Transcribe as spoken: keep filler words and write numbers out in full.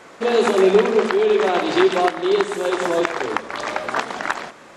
Halleluja, Frühling, die Skifahren, Lies, zwei, zwei,